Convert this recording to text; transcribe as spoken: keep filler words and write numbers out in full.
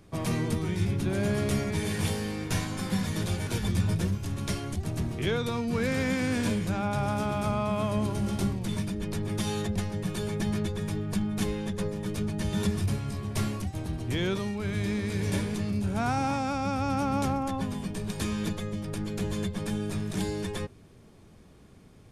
Hear the wind howl. Hear the wind howl.